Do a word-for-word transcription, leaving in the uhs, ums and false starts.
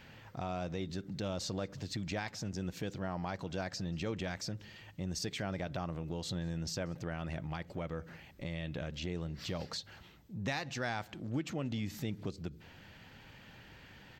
Uh, they uh, selected the two Jacksons in the fifth round, Michael Jackson and Joe Jackson. In the sixth round, they got Donovan Wilson. And in the seventh round, they had Mike Weber and uh, Jalen Jelks. That draft, which one do you think was the